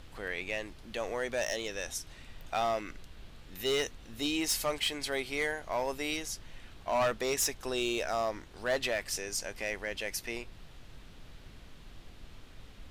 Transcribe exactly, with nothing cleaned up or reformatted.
query. Again, don't worry about any of this. Um, the, these functions right here, all of these, are basically um, regexes, okay, regexp.